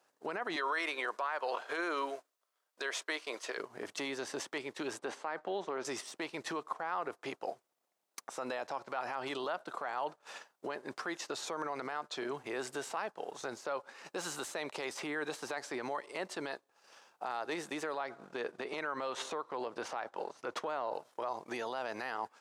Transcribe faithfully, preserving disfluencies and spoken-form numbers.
whenever you're reading your Bible, who they're speaking to. If Jesus is speaking to his disciples, or is he speaking to a crowd of people? Sunday I talked about how he left the crowd, went and preached the Sermon on the Mount to his disciples. And so this is the same case here. This is actually a more intimate, uh, these, these are like the, the innermost circle of disciples, the twelve, well, the eleven now.